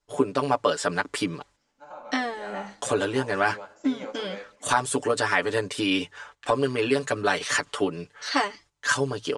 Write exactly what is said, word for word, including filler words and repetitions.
คุณต้องมาเปิดสำนักพิมพ์คนละเรื่องกันวะความสุขเราจะหายไปทันทีเพราะมันมีเรื่องกำไรขาดทุนเข้ามาเกี่ยว